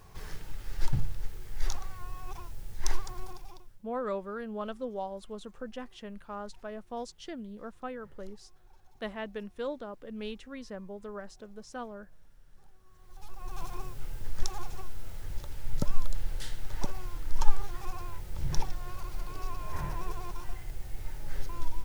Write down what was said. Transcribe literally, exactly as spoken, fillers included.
Moreover, in one of the walls was a projection caused by a false chimney or fireplace that had been filled up and made to resemble the rest of the cellar.